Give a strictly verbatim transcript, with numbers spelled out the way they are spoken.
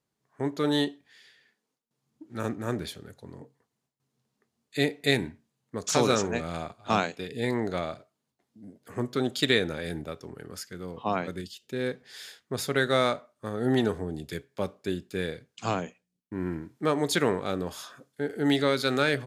本当に、ななんでしょうね、この、え円、まあ、火山そうですね。があっはい。て、円が、ん、本当に綺麗な円だと思いますけど、はい。ができて、まあ、それが、あ、海の方に出っ張っていて、はい。うん、まあ、もちろんあの、はう海側じゃない